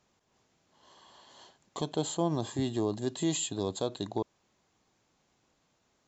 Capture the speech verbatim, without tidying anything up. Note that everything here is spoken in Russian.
катасонов видео две тысячи двадцатый год